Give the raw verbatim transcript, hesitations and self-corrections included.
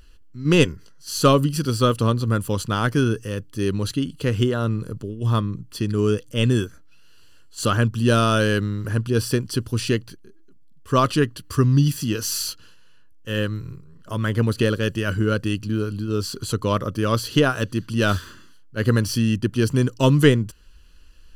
Men så viser det så efterhånden, som han får snakket, at øh, måske kan hæren bruge ham til noget andet. Så han bliver, øh, han bliver sendt til projekt, Project Prometheus. Øh, og man kan måske allerede der høre, at det ikke lyder, lyder så godt. Og det er også her, at det bliver, hvad kan man sige, det bliver sådan en omvendt